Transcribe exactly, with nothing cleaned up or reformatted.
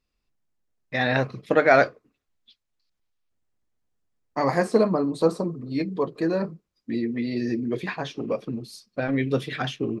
يعني هتتفرج على. انا بحس لما المسلسل بيكبر كده بي... بي... بيبقى فيه حشو بقى في النص، فاهم؟ يفضل فيه حشو